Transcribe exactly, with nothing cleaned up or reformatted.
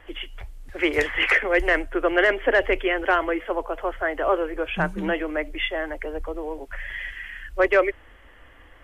kicsit vérzik, vagy nem tudom, de nem szeretek ilyen drámai szavakat használni, de az az igazság, uh-huh. hogy nagyon megviselnek ezek a dolgok. Vagy ami